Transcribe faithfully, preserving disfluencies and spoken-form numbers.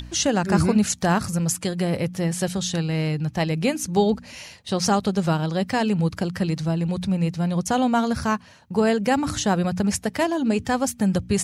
שלה, כך הוא נפתח, זה מזכיר את ספר של נטליה גינסבורג, שעושה אותו דבר על רקע אלימות כלכלית ואלימות מינית, ואני רוצה לומר לך, גואל, גם עכשיו, אם אתה מסתכל על מיטב הסטנדאפיסט,